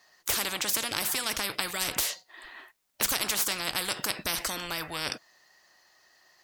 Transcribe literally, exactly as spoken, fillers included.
kind of interested in. I feel like I, I write, it's quite interesting, I, I look back on my work